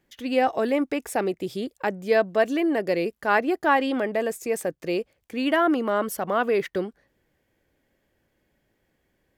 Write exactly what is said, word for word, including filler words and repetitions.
राष्ट्रिय ओलिम्पिक् समितिः अद्य बर्लिन् नगरे कार्यकारि मण्डलस्य सत्रे क्रीडामिमां समावेष्टुं